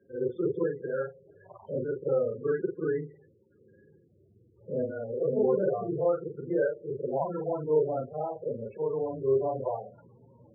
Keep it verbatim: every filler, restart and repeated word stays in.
And it's this right there. And just uh, break it free. And uh, the one that's too hard to forget is the longer one goes on top and the shorter one goes on bottom.